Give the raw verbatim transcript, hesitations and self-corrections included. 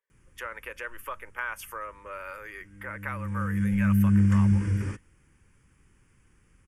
trying to catch every fucking pass from uh, Kyler Murray, then you got a fucking problem.